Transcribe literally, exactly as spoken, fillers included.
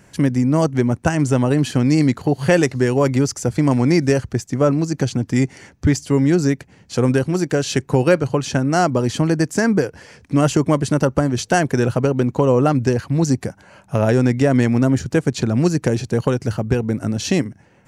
מדינות ב-מאתיים זמרים שונים יקחו חלק באירוע גיוס כספים המוני דרך פסטיבל מוזיקה שנתי Peace Through Music, שלום דרך מוזיקה, שקורה בכל שנה בראשון לדצמבר. תנועה שהוקמה בשנת אלפיים ושתיים כדי לחבר בין כל העולם דרך מוזיקה. הרעיון הגיע מאמונה משותפת של המוזיקה, יש את היכולת לחבר בין אנשים.